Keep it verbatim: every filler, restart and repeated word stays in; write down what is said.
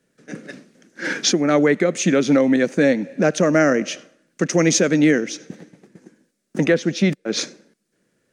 So when I wake up, she doesn't owe me a thing. That's our marriage for twenty-seven years. And guess what she does?